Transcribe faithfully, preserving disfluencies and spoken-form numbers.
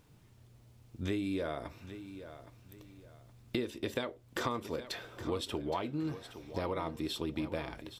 The, uh, the, uh, the uh, if, if that conflict was to widen, that would obviously be bad.